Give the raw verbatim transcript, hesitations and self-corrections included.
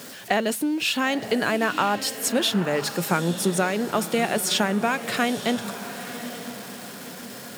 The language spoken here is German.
Allison scheint in einer Art Zwischenwelt gefangen zu sein, aus der es scheinbar kein Entkommen